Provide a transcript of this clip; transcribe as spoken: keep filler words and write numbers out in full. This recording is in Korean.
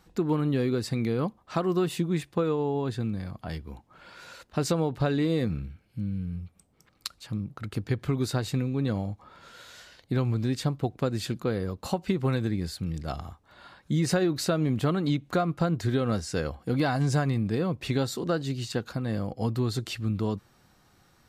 또 보는 여유가 생겨요. 하루 더 쉬고 싶어요 하셨네요. 아이고. 팔삼오팔 님 음, 참 그렇게 베풀고 사시는군요. 이런 분들이 참 복 받으실 거예요. 커피 보내드리겠습니다. 이사육삼 님 저는 입간판 들여놨어요. 여기 안산인데요. 비가 쏟아지기 시작하네요. 어두워서 기분도